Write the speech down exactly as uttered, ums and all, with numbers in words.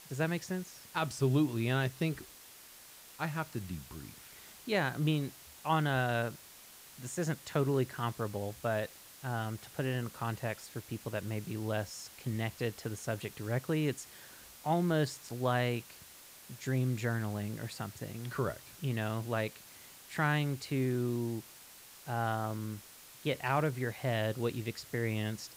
Does that make sense? Absolutely. And I think I have to debrief. Yeah, I mean, on a, this isn't totally comparable, but um, to put it in context for people that may be less connected to the subject directly, it's almost like dream journaling or something. Correct. You know, like trying to um, get out of your head what you've experienced